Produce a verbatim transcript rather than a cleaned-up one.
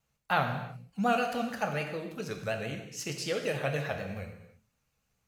आं माराथन खारनायखौ फोजोबनानै सेथिआव देरहानो हादोंमोन।